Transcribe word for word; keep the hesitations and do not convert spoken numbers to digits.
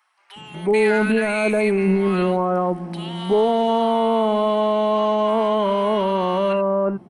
المغضوب عليهم ولا الضالين.